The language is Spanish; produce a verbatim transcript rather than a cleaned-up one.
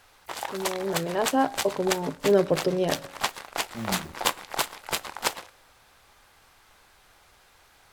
¿Como una amenaza o como una oportunidad? Mm,